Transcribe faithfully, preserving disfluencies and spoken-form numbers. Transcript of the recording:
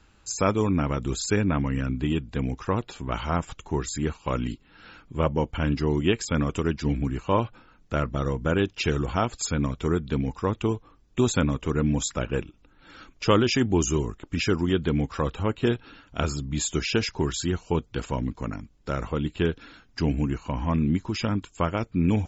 صد و نود و سه نماینده دموکرات و هفت کرسی خالی و با پنجاه و یک سناتور جمهوریخواه در برابر چهل و هفت سناتور دموکرات و دو سناتور مستقل. چالش بزرگ پیش روی دموکرات‌ها که از بیست و شش کرسی خود دفاع می‌کنند، در حالی که جمهوریخواهان می‌کوشند فقط نه